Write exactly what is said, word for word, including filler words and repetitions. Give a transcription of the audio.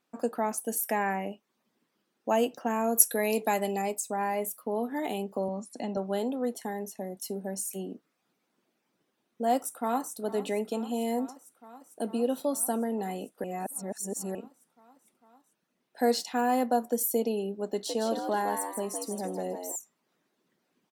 across the sky. White clouds grayed by the night's rise cool her ankles, and the wind returns her to her seat. Legs crossed with a drink in hand, a beautiful summer night perched high above the city with a chilled glass placed to her lips.